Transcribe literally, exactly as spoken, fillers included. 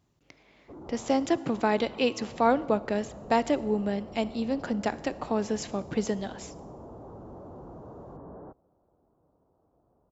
The centre provided aid to foreign workers, battered women, and even conducted courses for prisoners.